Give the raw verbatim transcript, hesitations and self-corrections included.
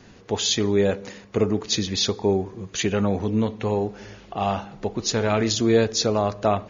posiluje produkci s vysokou přidanou hodnotou a pokud se realizuje celá ta